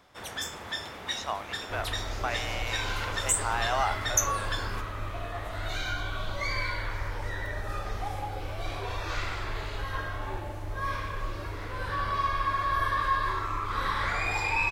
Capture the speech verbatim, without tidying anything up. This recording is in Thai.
ที่สองนี่คือแบบไปไปท้ายแล้วอ่ะเออ